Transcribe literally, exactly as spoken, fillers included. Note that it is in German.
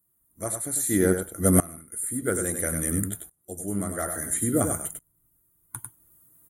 Was passiert, wenn man Fiebersenker nimmt, obwohl man gar kein Fieber hat?